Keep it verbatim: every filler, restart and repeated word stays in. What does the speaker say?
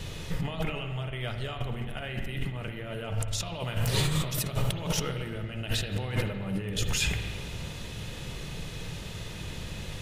Magdalan Maria, Jaakobin äiti Maria ja Salome ostivat tuoksuöljyä mennäkseen voitelemaan Jeesuksen.